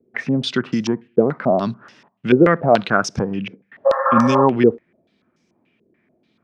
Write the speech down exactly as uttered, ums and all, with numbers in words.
axiom strategic dot com. Visit our podcast page, and there we'll